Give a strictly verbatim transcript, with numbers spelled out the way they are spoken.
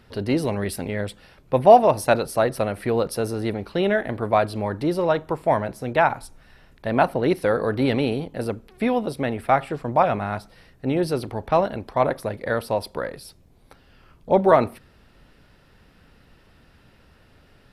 to diesel in recent years, but Volvo has set its sights on a fuel it says is even cleaner and provides more diesel-like performance than gas. Dimethyl ether, or D M E, is a fuel that's manufactured from biomass and used as a propellant in products like aerosol sprays. Oberon